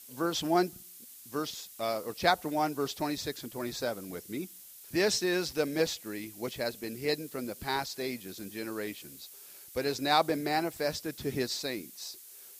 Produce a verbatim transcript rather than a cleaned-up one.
verse one, verse uh, or chapter one, verse twenty-six and twenty-seven with me. This is the mystery which has been hidden from the past ages and generations, but has now been manifested to his saints.